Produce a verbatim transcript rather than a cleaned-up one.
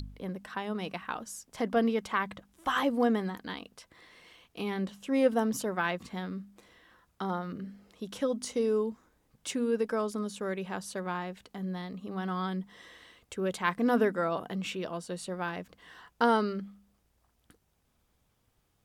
in the Chi Omega house. Ted Bundy attacked five women that night, and three of them survived him. Um, he killed two. Two of the girls in the sorority house survived, and then he went on to attack another girl, and she also survived. Um,